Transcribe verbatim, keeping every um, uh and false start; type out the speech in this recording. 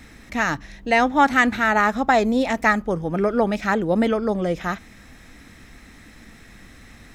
ค่ะแล้วพอทานพาราเข้าไปนี่อาการปวดหัวมันลดลงไหมคะหรือว่าไม่ลดลงเลยคะ